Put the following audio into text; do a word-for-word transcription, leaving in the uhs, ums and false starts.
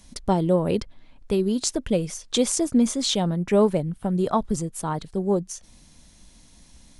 by Lloyd, they reached the place just as Missus Sherman drove in from the opposite side of the woods.